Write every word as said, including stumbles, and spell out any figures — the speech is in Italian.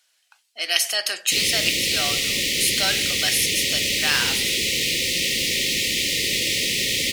Era stato Cesare Chiodo, storico bassista di Graf.